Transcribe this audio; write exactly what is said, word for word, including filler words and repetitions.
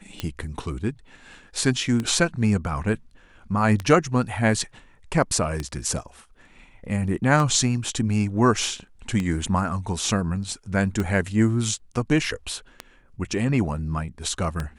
he concluded. "Since you sent me about it, my judgment has capsized itself, and it now seems to me worse to use my uncle's sermons than to have used the bishop's, which anyone might discover